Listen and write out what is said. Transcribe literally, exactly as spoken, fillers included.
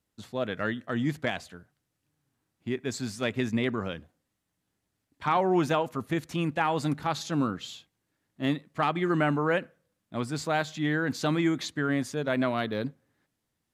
is flooded. Our, our youth pastor, he, this is like his neighborhood. Power was out for fifteen thousand customers. And probably you remember it. That was this last year, and some of you experienced it. I know I did.